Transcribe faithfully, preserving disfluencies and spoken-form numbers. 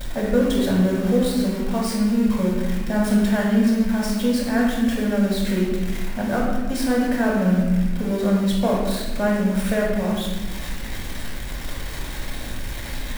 A boat is under the horses of a passing vehicle, down some turnings and passages, out into another street, and up beside the cabman, who was on his box, guiding a fare pot.